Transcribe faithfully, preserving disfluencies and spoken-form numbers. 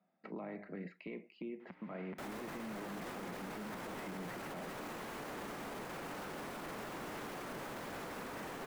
like the escape kit by using one of the